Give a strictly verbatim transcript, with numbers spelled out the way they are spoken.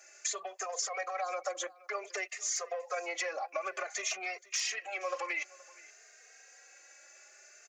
sobota od samego rana, także piątek, sobota, niedziela. Mamy praktycznie trzy dni, można powiedzieć.